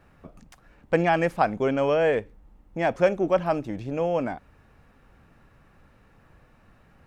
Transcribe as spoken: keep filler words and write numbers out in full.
เป็นงานในฝันกูเลยนะเว้ยเนี่ยเพื่อนกูก็ทำอยู่ที่นู่นอ่ะ